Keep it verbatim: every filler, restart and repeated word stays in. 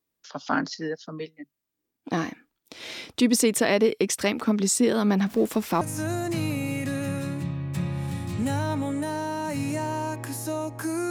fra farens side af familien. Nej. Dybest set så er det ekstremt kompliceret, og man har brug for fag.